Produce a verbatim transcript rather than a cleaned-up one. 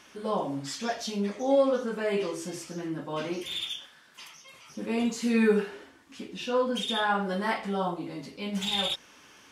long, stretching all of the vagal system in the body. We're going to keep the shoulders down, the neck long. You're going to inhale